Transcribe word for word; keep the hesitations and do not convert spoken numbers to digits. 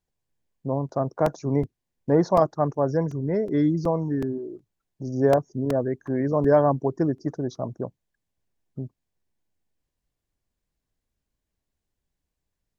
Non, trente-quatre journées. Mais ils sont à la trente-troisième journée et ils ont euh, déjà fini avec eux. Ils ont déjà remporté le titre de champion.